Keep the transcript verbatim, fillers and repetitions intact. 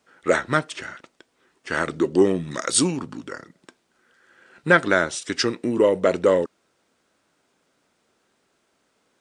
رحمت کرد که هر دو قوم معذور بودند. نقل است که چون او را بردار